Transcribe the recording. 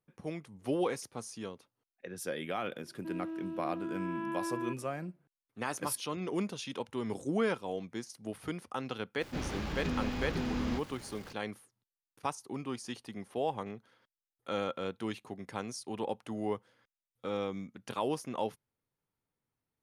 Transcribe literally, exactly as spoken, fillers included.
Punkt, wo es passiert. Ey, das ist ja egal. Es könnte nackt im Bade, im Wasser drin sein. Na, es, es macht schon einen Unterschied, ob du im Ruheraum bist, wo fünf andere Betten sind, Bett an Bett, wo du nur durch so einen kleinen, fast undurchsichtigen Vorhang äh, äh, durchgucken kannst, oder ob du ähm, draußen auf